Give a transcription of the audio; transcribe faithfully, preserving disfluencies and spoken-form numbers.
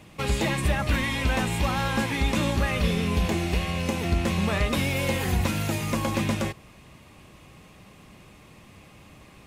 Щастя принесла біду мені, мені.